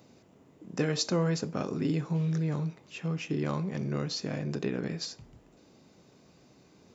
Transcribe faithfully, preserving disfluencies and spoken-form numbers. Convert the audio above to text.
There are stories about Lee Hoon Leong, Chow Chee Yong, and Noor Sia in the database.